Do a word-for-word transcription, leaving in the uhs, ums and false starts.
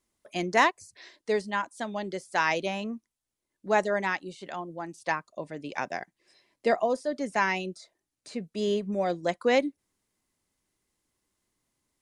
index, there's not someone deciding whether or not you should own one stock over the other. They're also designed to be more liquid